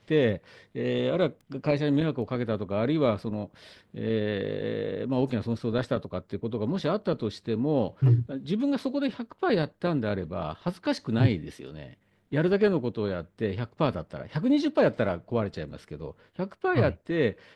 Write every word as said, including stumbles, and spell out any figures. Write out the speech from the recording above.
て、えー、あるいは会社に迷惑をかけたとか、あるいはその、えーまあ、大きな損失を出したとかっていうことがもしあったとしても、うん、自分がそこで ひゃくパーセント やったんであれば恥ずかしくないですよね。やるだけのことをやって ひゃくパーセント だったら ひゃくにじゅっパーセント やったら壊れちゃいますけど ひゃくパーセント やって